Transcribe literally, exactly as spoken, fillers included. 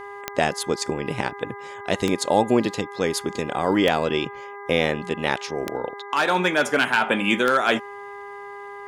that's what's going to happen. I think it's all going to take place within our reality and the natural world. I don't think that's going to happen either. I